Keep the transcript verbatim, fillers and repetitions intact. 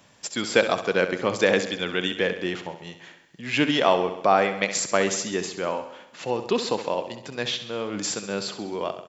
still sad after that because that has been a really bad day for me. Usually I would buy McSpicy as well. For those of our international listeners who are